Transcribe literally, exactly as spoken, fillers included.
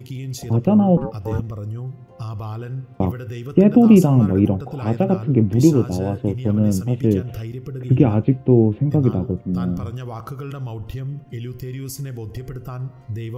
깨돌이랑 뭐 이런 과자 같은 게 무료로 나와서 저는 사실 그게 아직도 생각이 나거든요.